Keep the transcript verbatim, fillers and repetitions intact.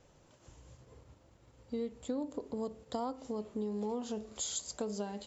youtube вот так вот не может сказать